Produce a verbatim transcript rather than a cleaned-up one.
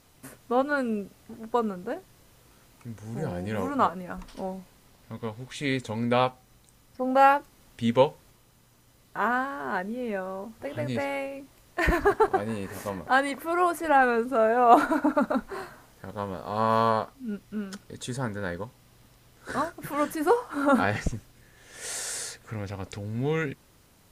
나는 못 봤는데? 물이 어, 아니라고? 물은 아니야. 어. 그러니까 혹시 정답? 정답? 비버? 아 아니에요. 땡땡땡. 아니, 아니 잠깐만. 아니 프로시라면서요. 잠깐만. 아 음, 음. 취소 안 되나 이거? 어? 프로 취소? 아니 그러면 잠깐 동물